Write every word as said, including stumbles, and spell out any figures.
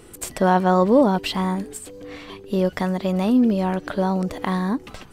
two available options. You can rename your cloned app